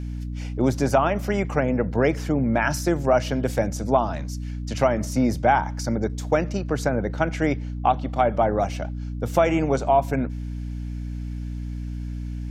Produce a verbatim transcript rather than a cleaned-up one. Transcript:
It was designed for Ukraine to break through massive Russian defensive lines, to try and seize back some of the twenty percent of the country occupied by Russia. The fighting was often